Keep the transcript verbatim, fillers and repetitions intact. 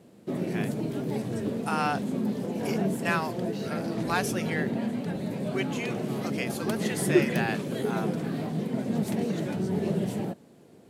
Okay. Uh, it, now, uh, lastly here, would you, okay, so let's just say that, um,